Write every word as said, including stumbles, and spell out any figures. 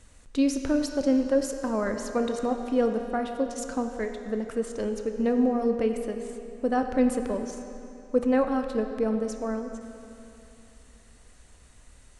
Do you suppose that in those hours one does not feel the frightful discomfort of an existence with no moral basis, without principles, with no outlook beyond this world?